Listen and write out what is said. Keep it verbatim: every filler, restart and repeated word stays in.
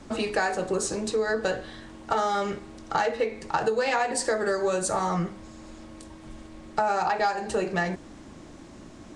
If you guys have listened to her, but um, I picked, the way I discovered her was um, uh, I got into like mag